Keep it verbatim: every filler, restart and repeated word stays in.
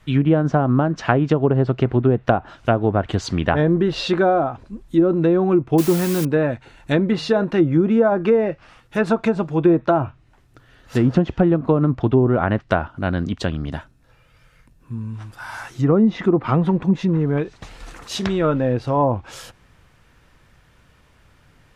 유리한 사안만 자의적으로 해석해 보도했다라고 밝혔습니다. 엠비씨가 이런 내용을 보도했는데 엠비씨한테 유리하게 해석해서 보도했다. 네, 이천십팔 년 건은 보도를 안 했다라는 입장입니다. 음, 이런 식으로 방송통신심의위원회에서